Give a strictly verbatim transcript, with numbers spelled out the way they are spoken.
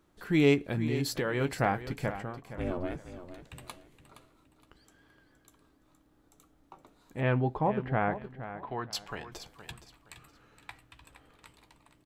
Create a new stereo track to capture audio with. And we'll call the track Chords Print.